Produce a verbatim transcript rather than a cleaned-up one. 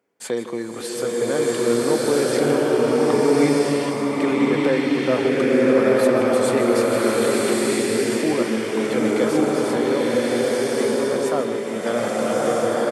Sé el Código Procesal Penal, que no puede sino concluir que la libertad de diputados es un peligro para la sociedad que se fuga, cuestiones que hacen necesario e indispensable llegar a